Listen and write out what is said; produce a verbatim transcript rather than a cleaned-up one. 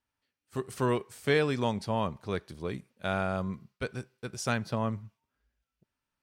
for for a fairly long time collectively. Um, but th- at the same time,